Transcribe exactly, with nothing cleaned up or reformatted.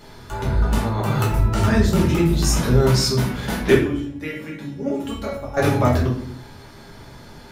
Ah, mais um dia de descanso, depois de ter feito muito trabalho batendo